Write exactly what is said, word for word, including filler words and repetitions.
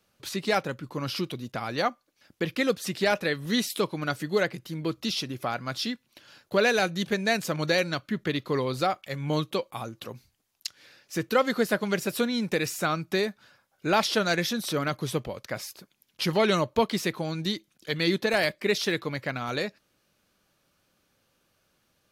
psichiatra più conosciuto d'Italia. Perché lo psichiatra è visto come una figura che ti imbottisce di farmaci? Qual è la dipendenza moderna più pericolosa? E molto altro. Se trovi questa conversazione interessante, lascia una recensione a questo podcast. Ci vogliono pochi secondi e mi aiuterai a crescere come canale.